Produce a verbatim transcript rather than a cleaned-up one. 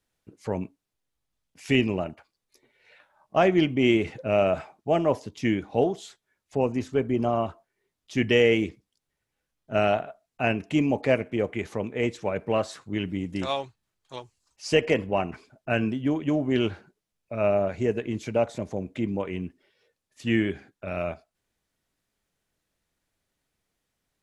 from Finland. I will be uh, one of the two hosts for this webinar today, uh, and Kimmo Kärpioki from H Y Plus will be the Hello. Hello. second one. And you, you will uh, hear the introduction from Kimmo in few uh,